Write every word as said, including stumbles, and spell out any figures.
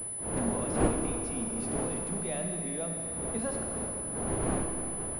Du må også have en idé til en historie, du gerne vil høre. Ja, så